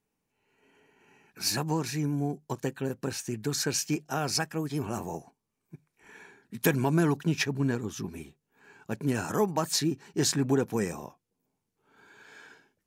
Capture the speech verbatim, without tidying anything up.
Zabořím mu oteklé prsty do srsti a zakroutím hlavou. Ten mameluk ničemu nerozumí. Ať mě hrobací, jestli bude po jeho.